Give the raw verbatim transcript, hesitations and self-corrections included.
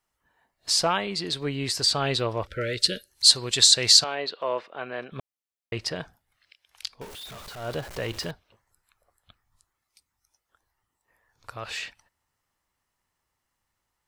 Size is we use the size of operator, so we'll just say size of and then data. Oops, not harder, data. Gosh.